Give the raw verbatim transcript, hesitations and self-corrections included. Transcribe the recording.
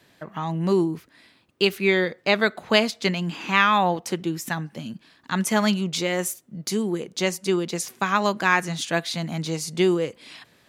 a wrong move. If you're ever questioning how to do something, I'm telling you, just do it. Just do it. Just follow God's instruction and just do it.